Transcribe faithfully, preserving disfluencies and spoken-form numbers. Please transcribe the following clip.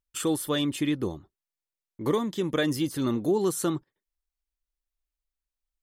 шел своим чередом. Громким пронзительным голосом